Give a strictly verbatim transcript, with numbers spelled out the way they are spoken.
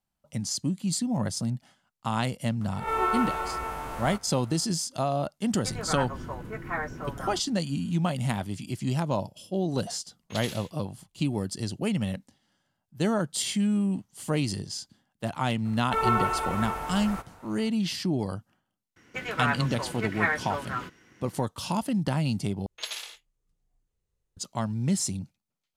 in spooky sumo wrestling, I am not indexed, right? So this is uh, interesting. So the question that you, you might have, if you, if you have a whole list, right, of, of keywords is, wait a minute, there are two phrases that I am not indexed for. Now, I'm pretty sure I'm indexed for the word coffin, but for coffin dining table, are missing